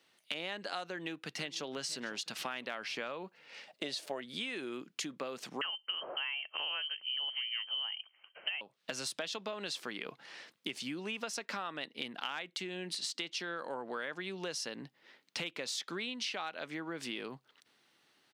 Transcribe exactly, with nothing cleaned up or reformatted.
and other new potential listeners to find our show is for you to both... As a special bonus for you, if you leave us a comment in iTunes, Stitcher, or wherever you listen, take a screenshot of your review,